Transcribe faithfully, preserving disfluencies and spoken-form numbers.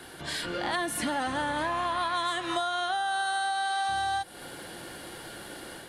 last time.